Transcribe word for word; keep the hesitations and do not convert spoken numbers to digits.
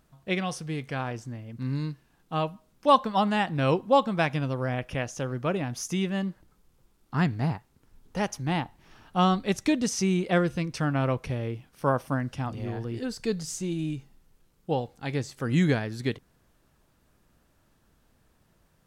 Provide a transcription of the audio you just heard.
It can also be a guy's name. Mm-hmm. Uh, welcome, on that note, welcome back into the Radcast, everybody. I'm Steven. I'm Matt. That's Matt. Um, it's good to see everything turn out okay for our friend Count yeah, Yuli. It was good to see, well, I guess for you guys, it was good.